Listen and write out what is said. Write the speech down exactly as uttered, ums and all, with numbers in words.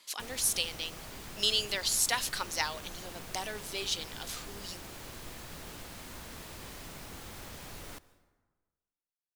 understanding, meaning their stuff comes out and you have a better vision of who you